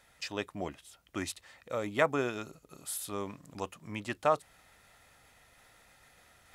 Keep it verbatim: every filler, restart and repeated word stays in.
человек молится. То есть я бы с вот медитацией